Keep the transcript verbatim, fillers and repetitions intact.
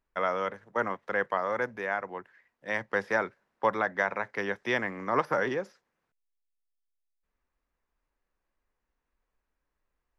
escaladores, bueno, trepadores de árbol, en especial por las garras que ellos tienen. ¿No lo sabías?